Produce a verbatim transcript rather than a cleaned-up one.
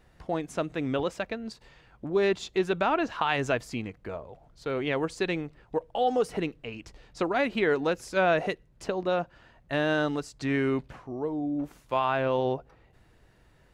point something milliseconds, which is about as high as I've seen it go. So yeah, we're sitting, we're almost hitting eight. So right here, let's uh, hit tilde and let's do profile